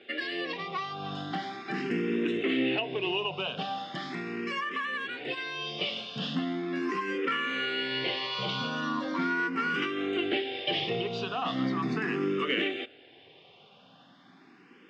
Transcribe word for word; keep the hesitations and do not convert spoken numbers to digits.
Help it a little bit. Mix it up, that's what I'm saying. Okay.